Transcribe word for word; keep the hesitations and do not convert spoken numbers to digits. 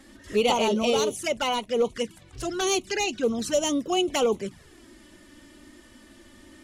Mira, para el, no el, darse, para que los que son más estrechos no se dan cuenta lo que